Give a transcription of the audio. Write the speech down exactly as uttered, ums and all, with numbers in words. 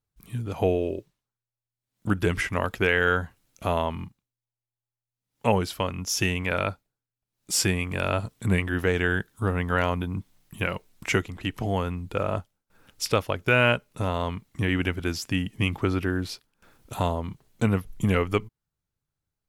you know, the whole redemption arc there. Um, always fun seeing uh seeing uh an angry Vader running around and, you know, choking people and uh, stuff like that. Um, you know, even if it is the, the Inquisitors, um, and if, you know, the